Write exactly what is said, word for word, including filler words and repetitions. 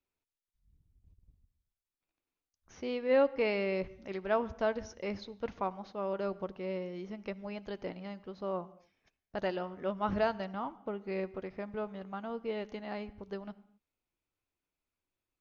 Sí, veo que el Brawl Stars es súper famoso ahora porque dicen que es muy entretenido incluso para los, los más grandes, ¿no? Porque, por ejemplo, mi hermano que tiene ahí pues, de unos